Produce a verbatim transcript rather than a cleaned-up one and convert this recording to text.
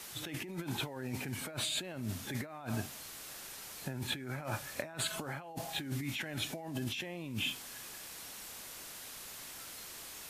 Let's take inventory and confess sin to God and to uh, ask for help to be transformed and changed.